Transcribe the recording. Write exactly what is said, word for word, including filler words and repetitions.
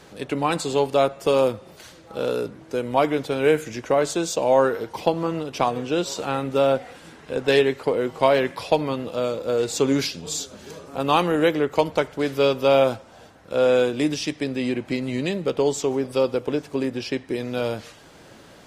It reminds us of that uh, uh, the migrant and refugee crisis are common challenges, and uh, they requ- require common uh, uh, solutions. And I'm in regular contact with uh, the uh, leadership in the European Union, but also with uh, the political leadership in uh,